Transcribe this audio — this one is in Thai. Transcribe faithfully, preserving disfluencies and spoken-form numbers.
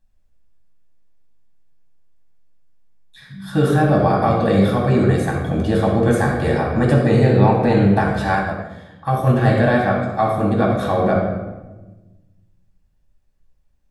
คือแค่แบบว่าเอาตัวเองเข้าไปอยู่ในสังคมที่เขาพูดภาษาอังกฤษครับไม่จำเป็นที่จะต้องเป็นต่างชาติครับเอาคนไทยก็ได้ครับเอาคนที่แบบเขาแบบ